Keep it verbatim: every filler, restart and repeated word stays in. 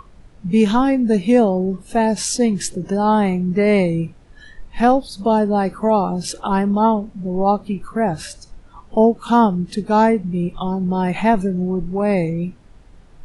Behind the hill fast sinks the dying day. Helped by thy cross, I mount the rocky crest. O come to guide me on my heavenward way.